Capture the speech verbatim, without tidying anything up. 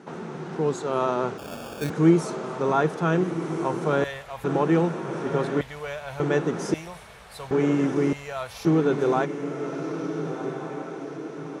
of course, uh, increase the lifetime of, uh, of the module, because we do a, a hermetic seal, so we, we are sure that the light